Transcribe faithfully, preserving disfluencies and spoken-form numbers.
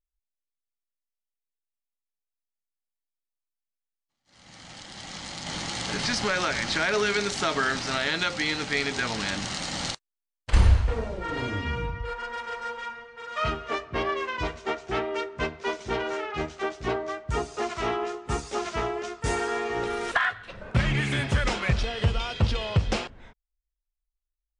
It's just my luck. I try to live in the suburbs, and I end up being the Painted Devil Man.